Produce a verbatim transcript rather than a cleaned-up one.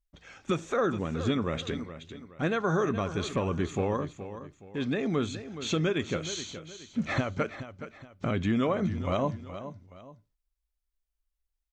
The third one is interesting. I never heard about this fellow before. His name was Psammiticus. but uh, do you know him? Well,